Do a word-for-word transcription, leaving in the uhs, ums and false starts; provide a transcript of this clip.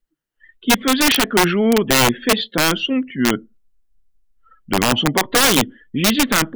qui faisait chaque jour des festins somptueux. Devant son portail gisait un